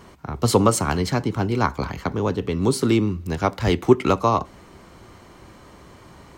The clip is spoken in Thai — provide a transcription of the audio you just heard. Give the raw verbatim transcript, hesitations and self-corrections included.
ผสมผสานในชาติพันธุ์ที่หลากหลายครับไม่ว่าจะเป็นมุสลิมนะครับไทยพุทธแล้วก็